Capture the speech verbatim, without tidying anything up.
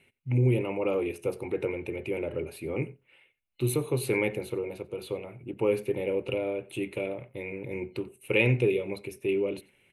muy enamorado y estás completamente metido en la relación, tus ojos se meten solo en esa persona y puedes tener a otra chica en, en tu frente, digamos, que esté igual.